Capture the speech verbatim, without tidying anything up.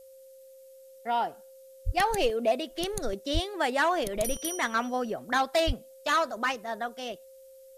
Rồi, dấu hiệu để đi kiếm ngựa chiến và dấu hiệu để đi kiếm đàn ông vô dụng. Đầu tiên, cho tụi bay từ đâu kia.